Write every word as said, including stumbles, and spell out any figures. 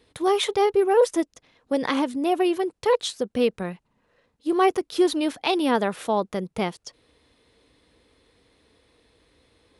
Why should I be roasted when I have never even touched the paper? You might accuse me of any other fault than theft.